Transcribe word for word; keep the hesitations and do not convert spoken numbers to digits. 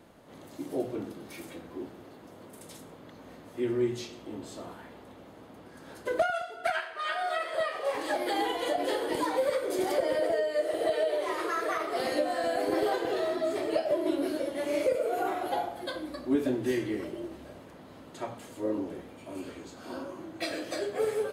He opened the chicken coop. He reached inside. Within digging, tucked firmly under his arm.